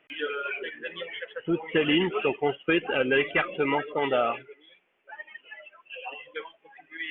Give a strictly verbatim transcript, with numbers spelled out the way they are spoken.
Toutes ces lignes sont construites à l'écartement standard.